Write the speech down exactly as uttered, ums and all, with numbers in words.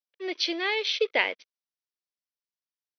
Начинаю считать.